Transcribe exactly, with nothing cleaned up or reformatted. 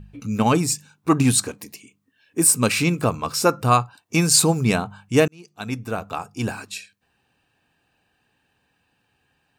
Noise produce करती थी। इस मशीन का मकसद था इंसोम्निया यानी अनिद्रा का इलाज।